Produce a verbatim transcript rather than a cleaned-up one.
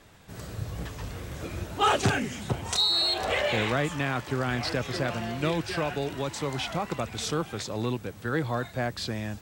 Okay, right now, Kirayan Stepp is having no trouble whatsoever. She talk about the surface a little bit. Very hard packed sand.